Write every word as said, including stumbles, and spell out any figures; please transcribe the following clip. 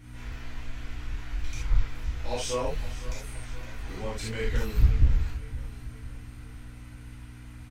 Also, we want to make them